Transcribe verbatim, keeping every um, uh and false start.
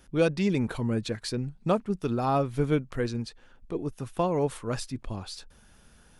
We are dealing, Comrade Jackson, not with the live, vivid present, but with the far-off, rusty past.